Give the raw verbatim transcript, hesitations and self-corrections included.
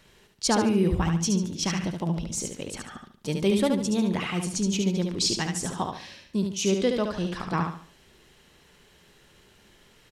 教育环境底下的风评是非常好，等于说你今天你的孩子进去那间补习班之后，你绝对都可以考到